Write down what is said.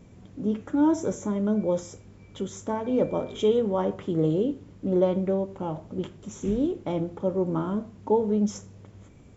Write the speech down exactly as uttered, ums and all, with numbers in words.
the class assignment was to study about J Y Pillay Milenko Prvacki and Perumal